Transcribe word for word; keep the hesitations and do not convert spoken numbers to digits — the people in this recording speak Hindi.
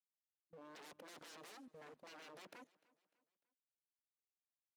महात्मा गांधी महात्मा गांधी थे